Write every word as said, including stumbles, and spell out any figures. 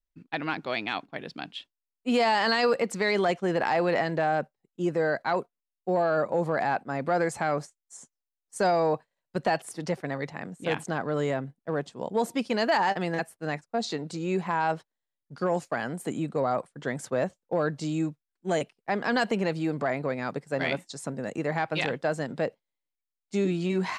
I'm not going out quite as much. Yeah, and I it's very likely that I would end up either out or over at my brother's house. So, but that's different every time. So yeah. It's not really a, a ritual. Well, speaking of that, I mean, that's the next question. Do you have girlfriends that you go out for drinks with, or do you like, I'm I'm not thinking of you and Brian going out because I know right. that's just something that either happens yeah. or it doesn't, but do you